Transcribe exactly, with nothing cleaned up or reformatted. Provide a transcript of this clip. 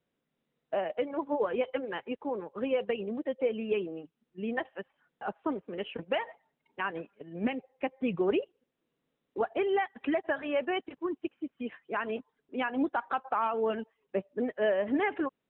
انه هو يا اما يكونوا غيابين متتاليين لنفس الصنف من الشبان، يعني الميم كاتيجوري، والا ثلاثه غيابات يكون سكسيسيف، يعني يعني متقطعه. هنا في